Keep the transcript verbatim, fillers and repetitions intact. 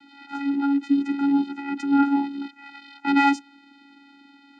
I would like you to go over there to my home and ask